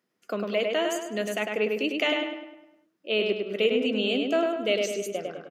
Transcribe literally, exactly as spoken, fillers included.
completas nos sacrifican el rendimiento del sistema.